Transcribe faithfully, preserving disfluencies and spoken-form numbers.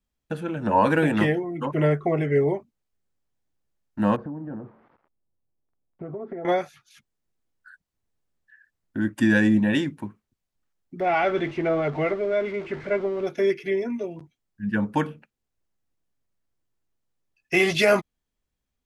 Cazuelas, no, creo que ¿Por qué? no. No, Una vez como le pegó. no, según yo no. ¿Pero cómo se llama? Es que adivinarí, pues. Ah, pero es que no me acuerdo de alguien que fuera como lo estoy describiendo. El Jean Paul. El Jean